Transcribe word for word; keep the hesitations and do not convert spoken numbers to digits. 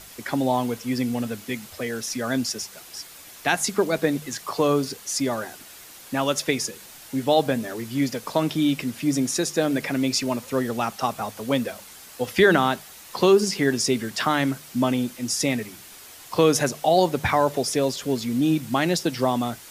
that come along with using one of the big player C R M systems. That secret weapon is closed C R M. Now let's face it, we've all been there. We've used a clunky, confusing system that kind of makes you want to throw your laptop out the window. Well, fear not, Close is here to save your time, money, and sanity. Close has all of the powerful sales tools you need, minus the drama,